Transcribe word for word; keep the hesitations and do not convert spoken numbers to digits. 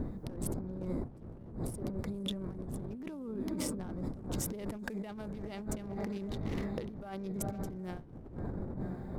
То есть они с этим кринжем они заигрывают, и с нами в том числе, там, когда мы объявляем тему кринж, либо они действительно